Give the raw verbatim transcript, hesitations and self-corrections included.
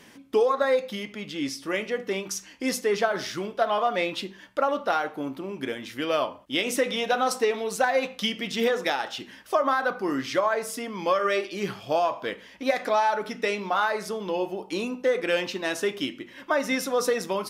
toda a equipe de Stranger Things esteja junta novamente para lutar contra um grande vilão. E em seguida nós temos a equipe de resgate, formada por Joyce, Murray e Hopper. E é claro que tem mais um novo integrante nessa equipe, mas isso vocês vão